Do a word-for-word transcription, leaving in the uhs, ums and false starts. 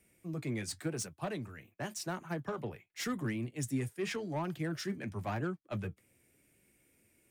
looking as good as a putting green. That's not hyperbole. TruGreen is the official lawn care treatment provider of the